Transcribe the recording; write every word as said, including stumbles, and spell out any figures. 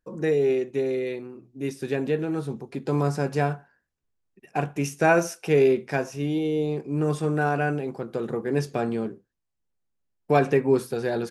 de, de, listo, ya yéndonos un poquito más allá, artistas que casi no sonaran en cuanto al rock en español, ¿cuál te gusta? O sea, los